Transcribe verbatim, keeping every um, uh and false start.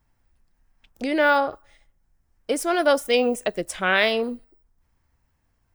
You know, it's one of those things at the time